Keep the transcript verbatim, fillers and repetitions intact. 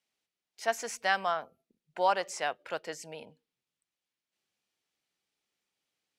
Ця система бореться проти змін.